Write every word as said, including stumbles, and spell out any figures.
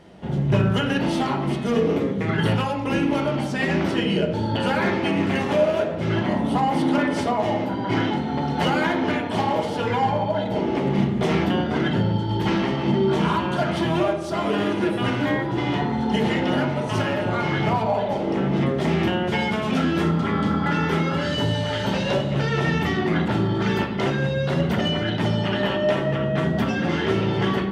But really chops good. You don't believe what I'm saying to you. Drag me if you would, cross cut song. Drag me across the law. I'll cut you wood so easy for you. You can't ever say I'm wrong.